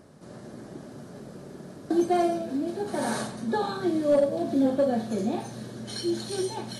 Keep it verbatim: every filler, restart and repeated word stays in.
にかい寝とったらドーンいう大きな音がしてね、一瞬ね